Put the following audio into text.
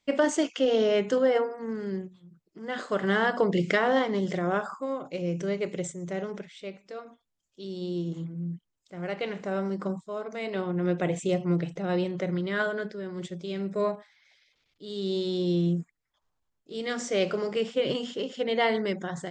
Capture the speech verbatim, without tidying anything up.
¿Qué pasa? Es que tuve un- una jornada complicada en el trabajo, eh, tuve que presentar un proyecto y la verdad que no estaba muy conforme, no, no me parecía como que estaba bien terminado, no tuve mucho tiempo y, y no sé, como que ge- en ge- en general me pasa.